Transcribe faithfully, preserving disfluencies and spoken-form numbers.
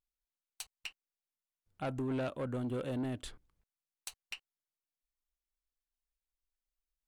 Adhula odonjo e net.